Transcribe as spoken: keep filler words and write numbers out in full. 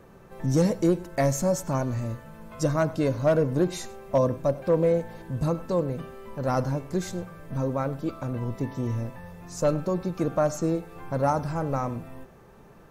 यह एक ऐसा स्थान है जहाँ के हर वृक्ष और पत्तों में भक्तों ने राधा कृष्ण भगवान की अनुभूति की है। संतों की कृपा से राधा नाम